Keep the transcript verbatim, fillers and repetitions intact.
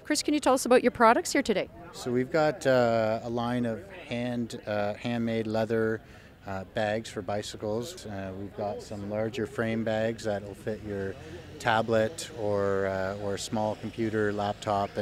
Chris, can you tell us about your products here today? So we've got uh, a line of hand, uh, handmade leather uh, bags for bicycles. Uh, we've got some larger frame bags that will fit your tablet or, uh, or small computer, laptop.